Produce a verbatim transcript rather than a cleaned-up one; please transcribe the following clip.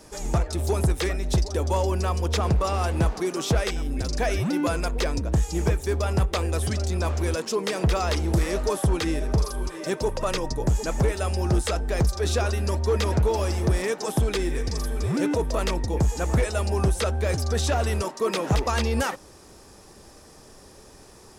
Bativonze veni chita waona mochamba na pwelo shaina kaidi bana pyanga nibeve bana panga switi na pwela chomyanga iwe eko solile eko panoko na pwela mulusaka especially noko noko iwe eko solile eko panoko na pwela mulusaka especially noko noko hapa ni nap